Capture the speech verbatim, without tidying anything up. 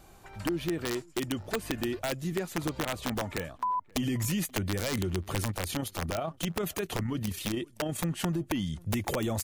de gérer et de procéder à diverses opérations bancaires. Il existe des règles de présentation standards qui peuvent être modifiées en fonction des pays, des croyances